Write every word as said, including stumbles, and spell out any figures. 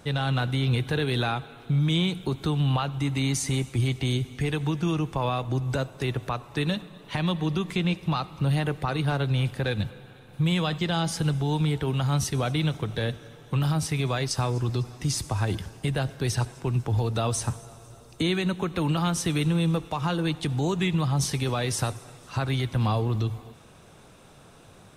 එනා නදියෙන් එතර වෙලා මේ උතුම් මධ්‍යදේශයේ පිහිටි පෙරබුදුවරු පවා බුද්ධත්වයට පත්වෙන හැම බුදු කෙනෙක්ම අත් නොහැර පරිහරණය කරන මේ වජිරාසන භූමියට උන්වහන්සේ වඩිනකොට උන්වහන්සේගේ වයස අවුරුදු තිස් පහයි. එදත් වෙසක් පුන් පොහෝ දවසක්. ඒ වෙනකොට උන්වහන්සේ වෙනුවෙන්ම පහළ වෙච්ච බෝධීන් වහන්සේගේ වයසත් හරියටම අවුරුදු